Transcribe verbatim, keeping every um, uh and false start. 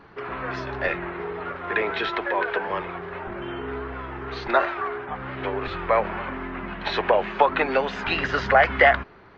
Listen, Ed, it ain't just about the money. It's not. You know what it's about? It's about fucking those skeezers like that.